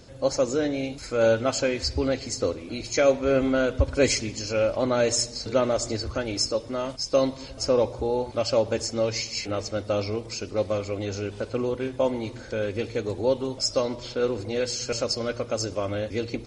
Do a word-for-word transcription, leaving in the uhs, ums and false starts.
osadzeni w naszej wspólnej historii. I chciałbym podkreślić, że ona jest dla nas niesłychanie istotna. Stąd co roku nasza obecność na cmentarzu przy grobach żołnierzy Petelury, pomnik Wielkiego Głodu. Stąd również szacunek okazywany wielkim